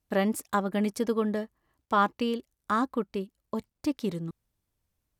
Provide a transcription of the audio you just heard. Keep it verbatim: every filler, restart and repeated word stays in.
Friends അവഗണിച്ചതുകൊണ്ട് പാർട്ടിയിൽ ആ കുട്ടി ഒറ്റയ്ക്കിരുന്നു.